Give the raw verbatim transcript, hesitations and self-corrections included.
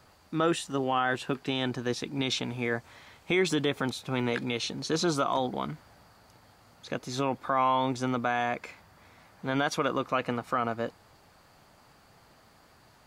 most of the wires hooked into this ignition here. Here's the difference between the ignitions. This is the old one. It's got these little prongs in the back, and then that's what it looked like in the front of it.